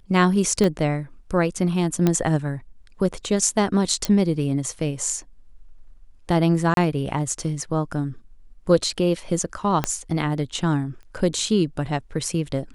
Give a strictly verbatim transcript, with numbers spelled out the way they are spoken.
Now he stood there, bright and handsome as ever, with just that much timidity in his face. That anxiety as to his welcome, which gave his accost an added charm, could she but have perceived it.